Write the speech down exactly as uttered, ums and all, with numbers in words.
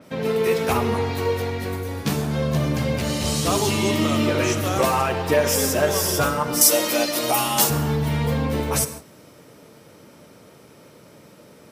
Vytváťte se sám sebe ptám.